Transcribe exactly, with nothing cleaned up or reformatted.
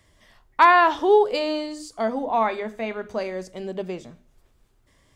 Uh, who is or who are your favorite players in the division?